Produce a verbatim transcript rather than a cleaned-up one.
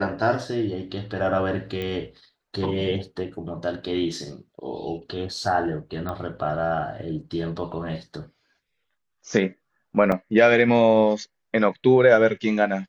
plantarse y hay que esperar a ver qué, qué este, como tal que dicen, o, o qué sale, o qué nos repara el tiempo con esto. Sí. Bueno, ya veremos en octubre a ver quién gana.